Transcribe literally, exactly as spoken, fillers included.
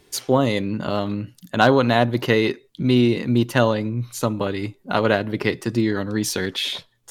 explain. Um, and I wouldn't advocate me me telling somebody. I would advocate to do your own research.